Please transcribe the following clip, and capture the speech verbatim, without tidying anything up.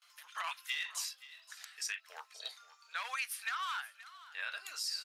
It is a purple. No, it's not. Yeah, it is.